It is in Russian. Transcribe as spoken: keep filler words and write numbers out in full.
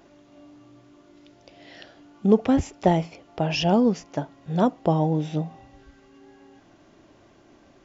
Ну поставь пожалуйста на паузу.